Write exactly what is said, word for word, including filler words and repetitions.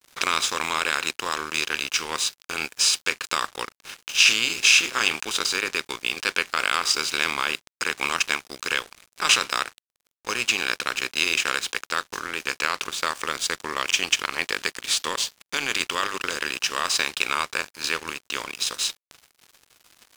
transformarea ritualului religios în spectacol, ci și a impus o serie de cuvinte pe care astăzi le mai recunoaștem cu greu. Așadar, originile tragediei și ale spectacolului de teatru se află în secolul al cincilea înainte de Hristos, în ritualurile religioase închinate zeului Dionisos.